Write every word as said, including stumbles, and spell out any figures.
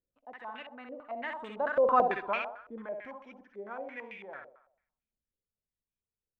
ਅਚਾਨਕ ਮੈਨੂੰ ਇੰਨਾ ਸੁੰਦਰ ਤੋਹਫਾ ਦਿੱਤਾ ਕਿ ਮੈਥੋਂ ਕੁਝ ਕਿਹਾ ਹੀ ਨਹੀਂ ਗਿਆ।